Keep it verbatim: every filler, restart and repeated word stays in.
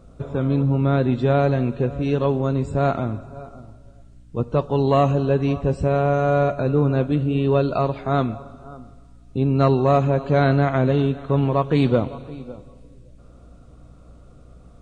وبث منهما رجالا كثيرا ونساء واتقوا الله الذي تساءلون به والأرحام إن الله كان عليكم رقيبا.